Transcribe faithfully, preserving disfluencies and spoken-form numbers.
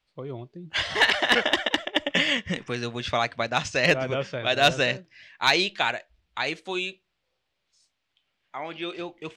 Foi ontem. Depois eu vou te falar que vai dar certo. Vai dar certo. Vai dar, vai dar certo. certo. Aí, cara, aí foi... Onde eu, eu, eu